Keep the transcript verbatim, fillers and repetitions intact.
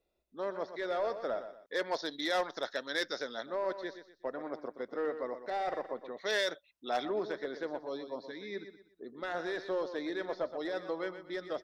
No nos queda otra. Hemos enviado nuestras camionetas en las noches, ponemos nuestro petróleo para los carros, con chofer, las luces que les hemos podido conseguir. Más de eso, seguiremos apoyando, viendo